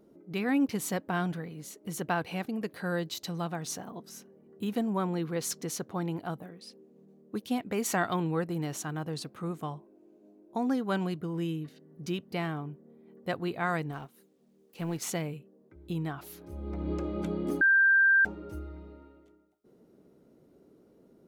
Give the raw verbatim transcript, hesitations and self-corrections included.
Daring to set boundaries is about having the courage to love ourselves, even when we risk disappointing others. We can't base our own worthiness on others' approval. Only when we believe, deep down, that we are enough, can we say, enough.